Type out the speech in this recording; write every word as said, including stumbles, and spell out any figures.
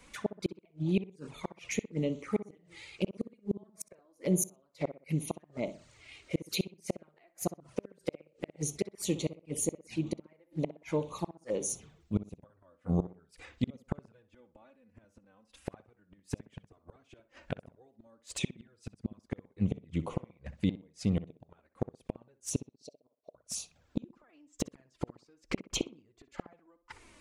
twenty years of harsh treatment in prison, including long spells in solitary confinement. His team said on X on Thursday that his death certificate says he died of natural causes. Lucy Bernhardt from Reuters. U S President Joe Biden has announced five hundred new sanctions on Russia as the world marks two years since Moscow invaded Ukraine. V O A senior diplomatic correspondent Cindy reports. Ukraine's defense forces continue to try to re-